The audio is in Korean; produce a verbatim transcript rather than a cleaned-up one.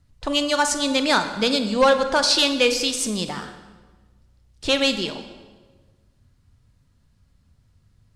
통행료가 승인되면 내년 유월부터 시행될 수 있습니다. K-Radio